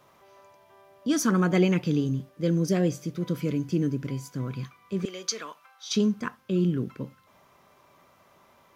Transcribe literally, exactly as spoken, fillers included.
Io sono Maddalena Chelini del Museo Istituto Fiorentino di Preistoria e vi leggerò Scinta e il lupo.